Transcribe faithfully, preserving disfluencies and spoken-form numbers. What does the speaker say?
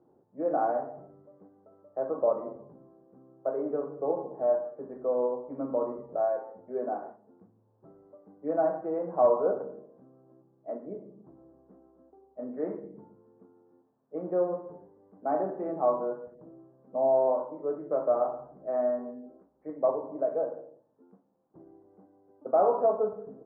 You and I have a body, but they don't have physical human bodies like you and I. You and I stay in houses and eat and drink. Angels neither stay in houses nor eat roti prata and drink bubble tea like us. The Bible tells us